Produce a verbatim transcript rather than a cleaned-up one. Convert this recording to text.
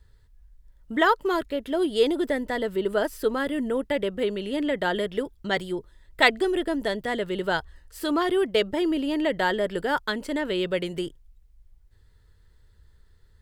Black మార్కెట్లో ఏనుగు దంతాల విలువ సుమారు నూట డబ్బై మిలియన్ల డాలర్లు మరియు ఖడ్గమృగం దంతాల విలువ సుమారు డబ్బై మిలియన్ల డాలర్లుగా అంచనా వేయబడింది.